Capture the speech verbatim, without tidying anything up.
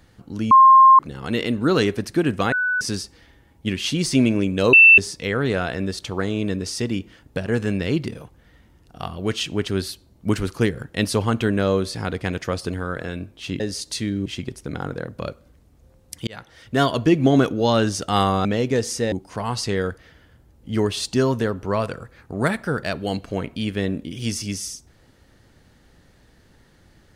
leave now. And and really, if it's good advice, this is, you know, she seemingly knows this area and this terrain and the city better than they do, uh, which which was which was clear. And so Hunter knows how to kind of trust in her, and she is to she gets them out of there. But yeah, now a big moment was uh, Omega said to Crosshair, "You're still their brother." Wrecker at one point even he's he's